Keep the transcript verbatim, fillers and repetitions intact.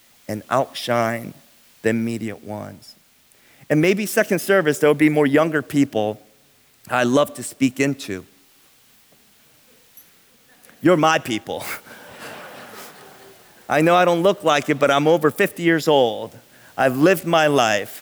and outshine the immediate ones. And maybe second service, there'll be more younger people I love to speak into. You're my people. I know I don't look like it, but I'm over fifty years old. I've lived my life.